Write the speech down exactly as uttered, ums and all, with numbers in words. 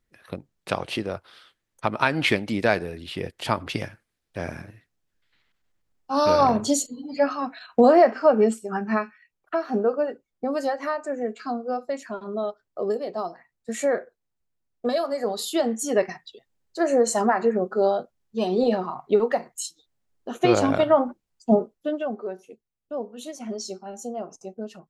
很早期的他们安全地带的一些唱片。对哦，对，提起李志浩，我也特别喜欢他。他很多歌，你不觉得他就是唱歌非常的呃娓娓道来，就是没有那种炫技的感觉，就是想把这首歌演绎好，有感情，非常非对常很尊重歌曲。就我不是很喜欢现在有些歌手，